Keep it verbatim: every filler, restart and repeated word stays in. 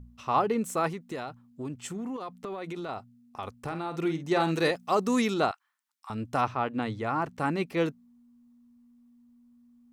ಹಾಡಿನ್ ಸಾಹಿತ್ಯ ಒಂಚೂರೂ ಆಪ್ತವಾಗಿಲ್ಲ, ಅರ್ಥನಾದ್ರೂ ಇದ್ಯಾ ಅಂದ್ರೆ ಅದೂ ಇಲ್ಲ, ಅಂಥ ಹಾಡ್ನ ಯಾರ್ ತಾನೇ ಕೇಳ್